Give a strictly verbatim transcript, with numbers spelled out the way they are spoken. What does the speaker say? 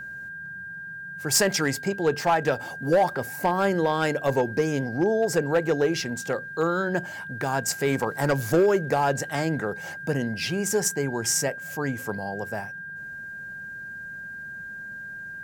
For centuries, people had tried to walk a fine line of obeying rules and regulations to earn God's favor and avoid God's anger. But in Jesus, they were set free from all of that.